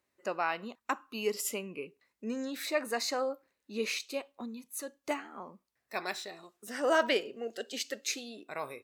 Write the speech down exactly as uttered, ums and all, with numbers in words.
tetování a piercingy. Nyní však zašel ještě o něco dál. Kam šel? Z hlavy mu totiž trčí rohy.